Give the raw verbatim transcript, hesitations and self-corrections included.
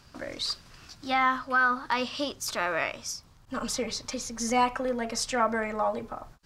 Strawberries. Yeah, well, I hate strawberries. No, I'm serious. It tastes exactly like a strawberry lollipop.